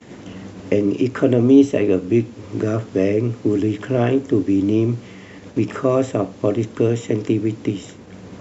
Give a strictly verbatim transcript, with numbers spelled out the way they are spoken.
An economist at a big Gulf bank who declined to be named because of political sensitivities